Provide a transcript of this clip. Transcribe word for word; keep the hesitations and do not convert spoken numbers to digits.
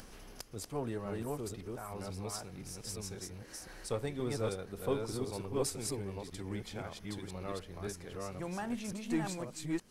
There's probably around thirty thousand Muslims in the city. So I think it was uh, the focus was on the Muslim community to reach out to the minority in this case. You're managing to do